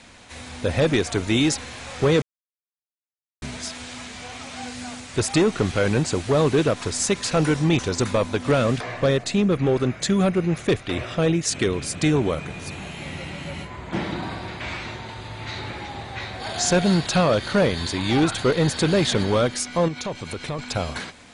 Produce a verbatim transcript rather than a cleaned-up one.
The heaviest of these weigh about The steel components are welded up to six hundred meters above the ground by a team of more than two hundred fifty highly skilled steel workers. Seven tower cranes are used for installation works on top of the clock tower.